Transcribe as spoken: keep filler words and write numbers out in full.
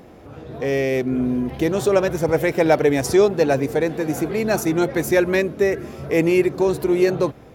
Eh, que no solamente se refleja en la premiación de las diferentes disciplinas, sino especialmente en ir construyendo